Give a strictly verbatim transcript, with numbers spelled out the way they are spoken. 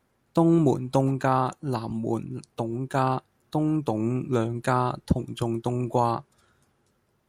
東門東家南門董家，東董兩家同種冬瓜